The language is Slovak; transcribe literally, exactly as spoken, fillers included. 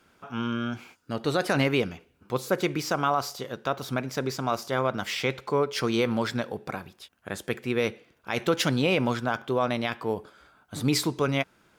Mm, no to zatiaľ nevieme. V podstate by sa mala, táto smernica by sa mala sťahovať na všetko, čo je možné opraviť. Respektíve aj to, čo nie je možné aktuálne nejako zmysluplne